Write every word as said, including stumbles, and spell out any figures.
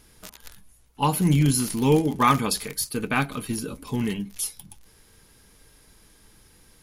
Often uses low roundhouse kicks to the back of his opponent.